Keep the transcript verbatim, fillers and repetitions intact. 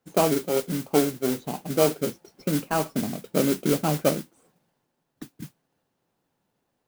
soluble in cold water and aqueous tin calcinite when it dehydrates.